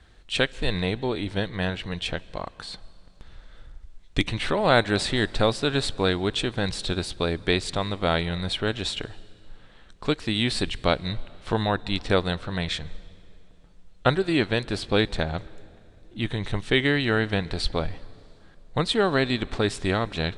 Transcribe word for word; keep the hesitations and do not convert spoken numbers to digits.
Check the Enable Event Management checkbox. The control address here tells the display which events to display based on the value in this register. Click the Usage button for more detailed information. Under the Event Display tab, you can configure your event display. Once you are ready to place the object,